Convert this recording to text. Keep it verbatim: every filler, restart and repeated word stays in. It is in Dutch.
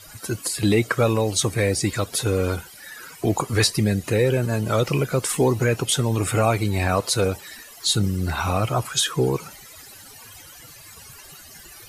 Het, het leek wel alsof hij zich had uh, ook vestimentair en, en uiterlijk had voorbereid op zijn ondervraging. Hij had uh, zijn haar afgeschoren.